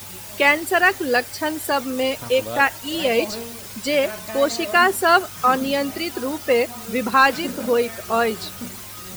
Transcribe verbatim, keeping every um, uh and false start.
कैंसरक लक्षण सब मे एकटा ई अछि जे कोशिका सब अनियंत्रित रूपे विभाजित होइत अछि।